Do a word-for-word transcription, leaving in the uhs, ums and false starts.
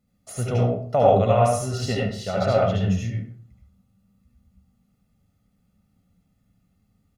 四周道格拉斯县辖下镇区。